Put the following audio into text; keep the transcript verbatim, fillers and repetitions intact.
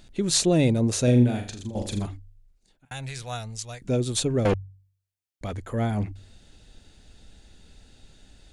He was slain on the same night as Mortimer, and his lands, like those of Sir Roland, by the crown.